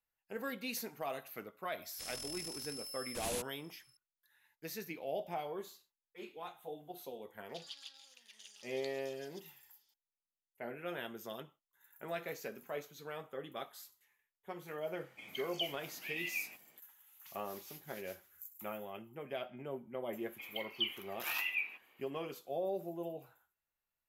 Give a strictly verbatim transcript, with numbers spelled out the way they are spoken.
and a very decent product for the price. I believe it was in the thirty dollar range. This is the All Powers eight watt foldable solar panel, and found it on Amazon. And like I said, the price was around thirty bucks. Comes in a rather durable, nice case. Um, some kind of nylon. No doubt, no, no idea if it's waterproof or not. You'll notice all the little